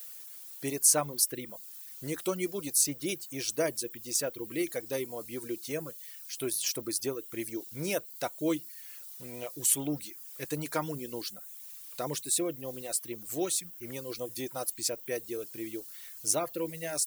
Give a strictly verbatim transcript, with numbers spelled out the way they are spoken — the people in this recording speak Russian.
перед самым стримом. Никто не будет сидеть и ждать за пятьдесят рублей, когда ему объявлю темы, что, чтобы сделать превью. Нет такой м, услуги. Это никому не нужно. Потому что сегодня у меня стрим в восемь, и мне нужно в девятнадцать пятьдесят пять делать превью. Завтра у меня